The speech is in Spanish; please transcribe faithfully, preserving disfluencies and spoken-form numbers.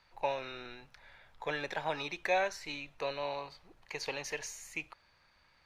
con, con letras oníricas y tonos que suelen ser psicodélicos.